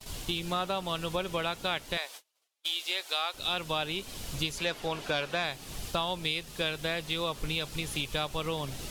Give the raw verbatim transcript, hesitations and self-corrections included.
सीमा दा मनोबल बड़ा घट्ट ऐ की जे गाहक हर बारी जिसलै फोन करदा ऐ तां ओह् मेद करदा ऐ जे ओह् अपनी अपनी सीटा पर होन।